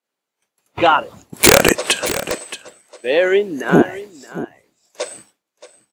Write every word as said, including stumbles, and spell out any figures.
Got it. Got it. Got it. Very nice. Very nice.